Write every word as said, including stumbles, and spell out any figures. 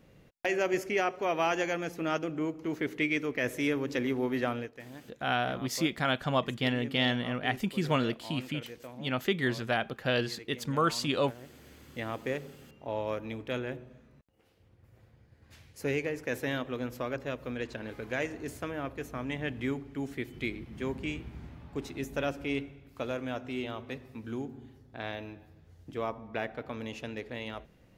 Guys अब इसकी आपको आवाज़ अगर मैं सुना दूं डूक टू फिफ्टी की तो कैसी है वो, चलिए वो भी जान लेते हैं. Uh, we see it kind of come up again and again, and I think he's one of the key feature, you know, figures of that because it's mercy over. यहाँ पे और न्यूट्रल है. सो हे गाइस कैसे हैं आप लोगों, स्वागत है आपका मेरे चैनल पर. गाइस इस समय आपके सामने है ड्यूक टू फिफ्टी जो कि कुछ इस तरह के कलर में आती है. यहाँ पे ब्लू एंड जो आप ब्लैक का कॉम्बिनेशन देख रहे हैं यहाँ